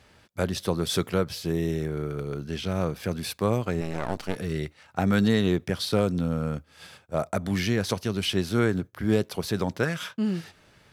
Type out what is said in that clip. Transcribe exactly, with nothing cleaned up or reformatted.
Bah, l'histoire de ce club, c'est, heu, déjà faire du sport et entrain et amener les personnes, heu, à à bouger, à sortir de chez eux et ne plus être sédentaires. Mmh.